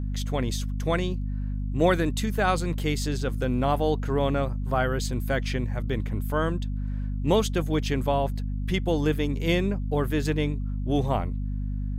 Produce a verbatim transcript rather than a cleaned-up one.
twenty twenty, more than two thousand cases of the novel coronavirus infection have been confirmed, most of which involved people living in or visiting Wuhan.